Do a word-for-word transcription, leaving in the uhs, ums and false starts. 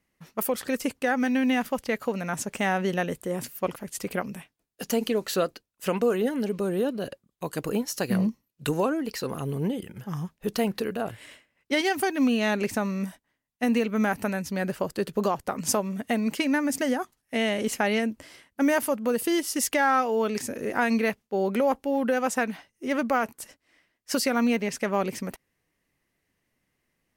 vad folk skulle tycka. Men nu när jag har fått reaktionerna så kan jag vila lite i att folk faktiskt tycker om det. Jag tänker också att från början när du började baka på Instagram, mm. då var du liksom anonym. Aha. Hur tänkte du där? Jag jämförde med liksom en del bemötanden som jag hade fått ute på gatan som en kvinna med slöja eh, i Sverige. Ja, men jag har fått både fysiska och liksom angrepp och glåpord. Och jag var så här, jag vill bara att sociala medier ska vara liksom ett